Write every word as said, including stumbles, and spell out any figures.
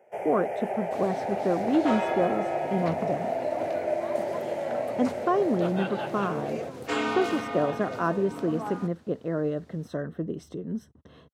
support to progress with their reading skills in academics. And finally, number five, social skills are obviously a significant area of concern for these students.